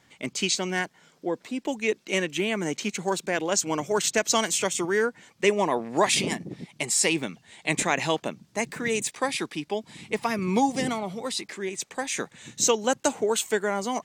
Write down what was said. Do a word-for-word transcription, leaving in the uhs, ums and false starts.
and teach them that. Where people get in a jam and they teach a horse a bad lesson, when a horse steps on it and starts to rear, they want to rush in and save him and try to help him. That creates pressure, people. If I move in on a horse, it creates pressure. So let the horse figure it out on his own.